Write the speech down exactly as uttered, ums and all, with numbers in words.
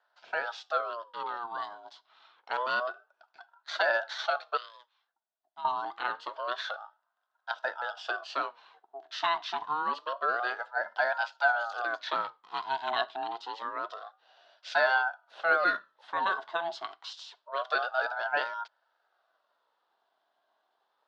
faster in their rounds, and then chance should be ruled out of mission, if that makes sense. So chance should always be burning if we're doing this down in our communities already. So for a, for a lot of contexts, we've done it the other way around.